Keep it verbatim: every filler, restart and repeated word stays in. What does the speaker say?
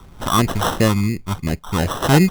to answer some of my questions.